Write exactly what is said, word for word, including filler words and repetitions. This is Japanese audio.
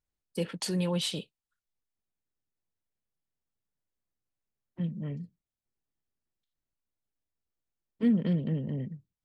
で、普通に美味しい。うんうん。うんうんうんうん。